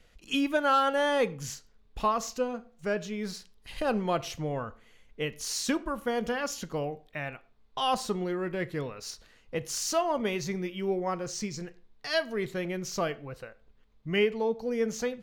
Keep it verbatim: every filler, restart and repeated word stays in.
even on eggs, pasta, veggies, and much more. It's super fantastical and awesomely ridiculous. It's so amazing that you will want to season everything in sight with it. Made locally in Saint